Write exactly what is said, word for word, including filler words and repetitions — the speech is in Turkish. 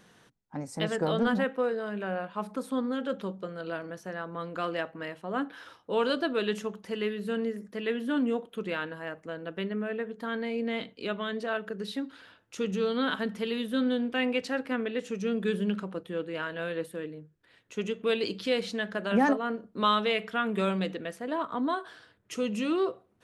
Hani sen hiç Evet, gördün onlar mü? hep öyle oynarlar. Hafta sonları da toplanırlar mesela mangal yapmaya falan. Orada da böyle çok televizyon iz- televizyon yoktur yani hayatlarında. Benim öyle bir tane yine yabancı arkadaşım çocuğunu hani televizyonun önünden geçerken bile çocuğun gözünü kapatıyordu yani öyle söyleyeyim. Çocuk böyle iki yaşına kadar Yani falan mavi ekran görmedi mesela ama çocuğu